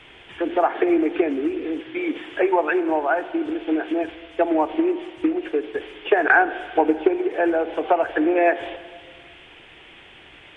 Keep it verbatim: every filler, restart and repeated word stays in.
تنطرح في اي مكان في اي وضعيه من الوضعيات بالنسبه لنا احنا كمواطنين في مشكله شان عام، وبالتالي تطرق لها